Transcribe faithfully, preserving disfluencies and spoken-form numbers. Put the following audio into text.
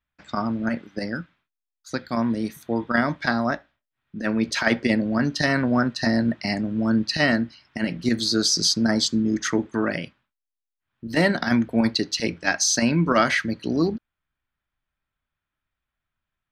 icon right there. Click on the foreground palette. Then we type in one ten, one ten, and one ten, and it gives us this nice neutral gray. Then I'm going to take that same brush, make it a little